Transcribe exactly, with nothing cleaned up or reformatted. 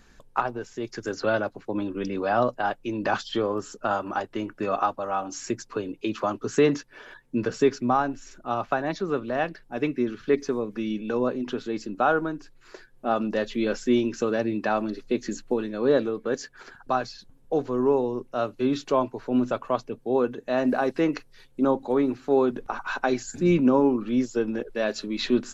Other sectors as well are performing really well. Uh, industrials, um, I think they are up around six point eight one percent in the six months. Uh, financials have lagged. I think they're reflective of the lower interest rate environment um, that we are seeing. So that endowment effect is falling away a little bit. But overall, a very strong performance across the board. And I think, you know, going forward, I see no reason that we should